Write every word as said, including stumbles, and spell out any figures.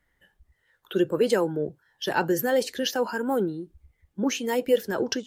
który powiedział mu, że aby znaleźć kryształ harmonii, musi najpierw nauczyć